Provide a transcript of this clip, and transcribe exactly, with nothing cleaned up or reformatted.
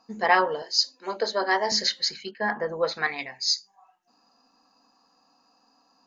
En paraules, moltes vegades s'especifica de dues maneres.